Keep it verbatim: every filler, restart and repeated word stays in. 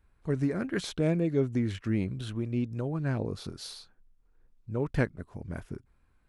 For the understanding of these dreams, we need no analysis, no technical method.